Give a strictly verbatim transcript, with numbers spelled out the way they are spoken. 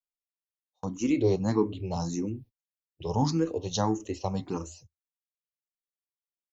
Chodzili do jednego gimnazjum, do różnych oddziałów tej samej klasy.